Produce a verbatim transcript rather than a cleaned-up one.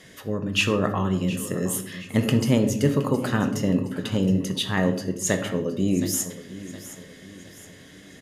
for mature audiences and contains difficult content pertaining to childhood sexual abuse.